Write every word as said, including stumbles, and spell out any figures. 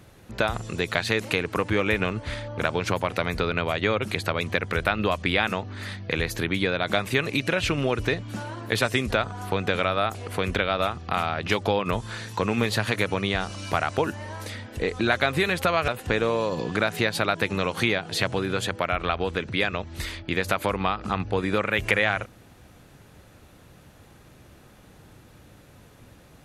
de cassette que el propio Lennon grabó en su apartamento de Nueva York, que estaba interpretando a piano el estribillo de la canción, y tras su muerte esa cinta fue entregada, fue entregada a Yoko Ono con un mensaje que ponía para Paul. Eh, la canción estaba, pero gracias a la tecnología se ha podido separar la voz del piano y de esta forma han podido recrear